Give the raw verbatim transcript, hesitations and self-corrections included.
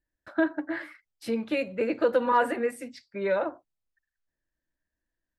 Çünkü dedikodu malzemesi çıkıyor.